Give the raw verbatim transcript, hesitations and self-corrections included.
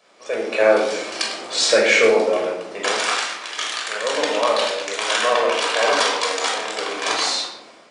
I think Gav stay sure about it, you know. For a long while, I mean, I'm not like